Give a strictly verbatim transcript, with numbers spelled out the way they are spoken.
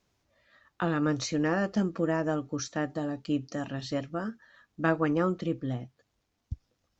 A la mencionada temporada al costat de l'equip de reserva va guanyar un triplet.